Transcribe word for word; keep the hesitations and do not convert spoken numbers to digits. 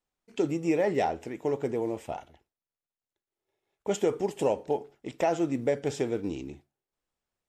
di dire agli altri quello che devono fare. Questo è purtroppo il caso di Beppe Severnini,